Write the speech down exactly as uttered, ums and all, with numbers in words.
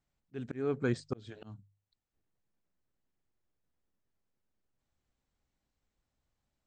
del periodo Pleistoceno.